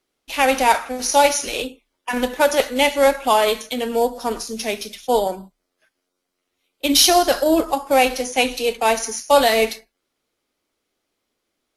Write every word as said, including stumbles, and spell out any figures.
carried out precisely, and the product never applied in a more concentrated form. Ensure that all operator safety advice is followed.